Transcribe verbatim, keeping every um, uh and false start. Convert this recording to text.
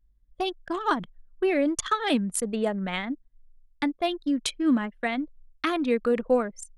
"Thank God! We are in time," said the young man. "And thank you too, my friend, and your good horse.